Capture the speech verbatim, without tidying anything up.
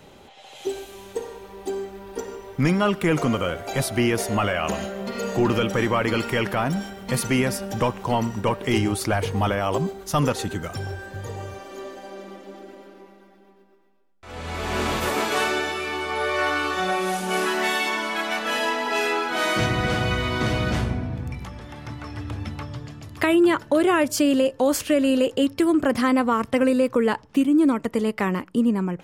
നിങ്ങൾ കേൾക്കുന്നത് S B S Malayalam. കൂടുതൽ പരിപാടികൾ കേൾക്കാൻ S B S dot com dot A U slash Malayalam സന്ദർശിക്കുക. കഴിഞ്ഞ ഒരാഴ്ചയിലെ ഓസ്ട്രേലിയയിലെ ഏറ്റവും പ്രധാന വാർത്തകളിലേക്കുള്ള തിരിഞ്ഞുനോട്ടത്തിലേക്കാണ് ഇനി നമ്മൾ